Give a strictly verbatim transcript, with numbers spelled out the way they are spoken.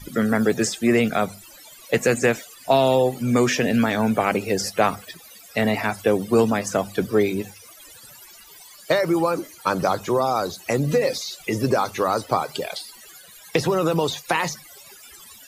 remember this feeling of, it's as if all motion in my own body has stopped and I have to will myself to breathe. Hey everyone, I'm Doctor Oz, and this is the Doctor Oz Podcast. It's one of the most fast